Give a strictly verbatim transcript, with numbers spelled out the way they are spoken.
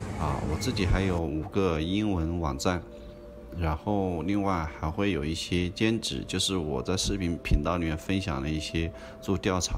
啊，我自己还有五个英文网站，然后另外还会有一些兼职，就是我在视频频道里面分享了一些做调查